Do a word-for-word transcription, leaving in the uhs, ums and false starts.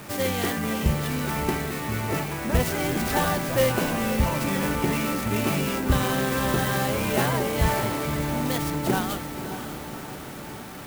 Say I need you. Message heart begging you to please be mine. Message heart.